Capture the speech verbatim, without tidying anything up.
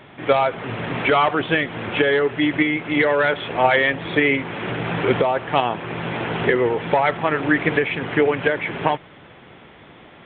dot jobbers inc, J O B B E R S I N C dot com. We have over five hundred reconditioned fuel injection pumps.